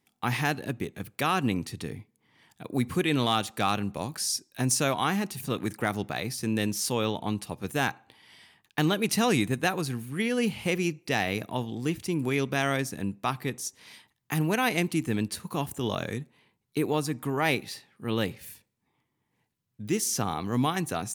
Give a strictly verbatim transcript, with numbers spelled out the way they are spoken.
I had a bit of gardening to do. We put in a large garden box, and so I had to fill it with gravel base and then soil on top of that. And let me tell you that that was a really heavy day of lifting wheelbarrows and buckets, and when I emptied them and took off the load, it was a great relief. This psalm reminds us